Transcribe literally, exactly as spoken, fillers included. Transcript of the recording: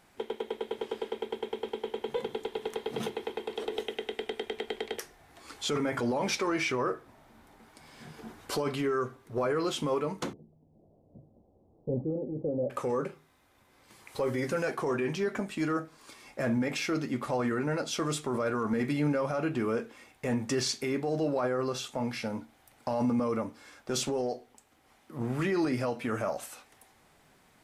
So to make a long story short, plug your wireless modem into an Ethernet cord, plug the Ethernet cord into your computer, and make sure that you call your internet service provider, or maybe you know how to do it, and disable the wireless function on the modem. This will really help your health.